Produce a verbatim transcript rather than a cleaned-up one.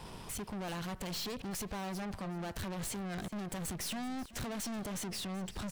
c'est qu'on va la rattacher. Donc c'est par exemple quand on va traverser une, une intersection, traverser une intersection,